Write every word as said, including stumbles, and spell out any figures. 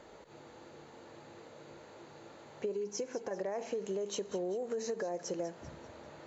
Перейти фотографии для ЧПУ выжигателя.